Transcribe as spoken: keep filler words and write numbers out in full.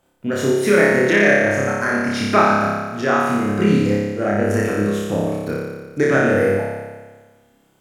Una soluzione del genere era stata anticipata già a fine aprile dalla Gazzetta dello Sport. Ne parleremo.